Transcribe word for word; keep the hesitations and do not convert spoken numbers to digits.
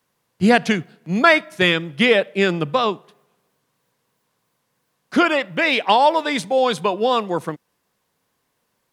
He had to make them get in the boat. Could it be all of these boys but one were from